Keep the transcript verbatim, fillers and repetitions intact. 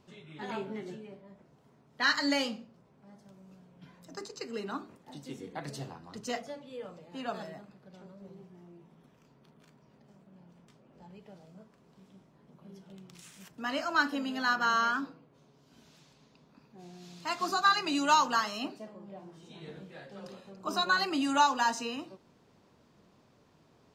အလေးနဲ့လေဒါအလိန်တော့ချစ်ချစ်ကလေးနော်ချစ်ချစ်လေးအဲ့တစ်ချက်လားနော်တစ်ချက်ချက်ပြေးတော့မယ်ပြေးတော့မယ်ဒါလေးတော့လိုက်နော်မလေးအမခင်မင်္ဂလာပါဟဲ့ကိုစောသားလေးမယူတော့ဘူးလားယင်ကိုစောသားလေးမယူတော့ဘူးလားရှင်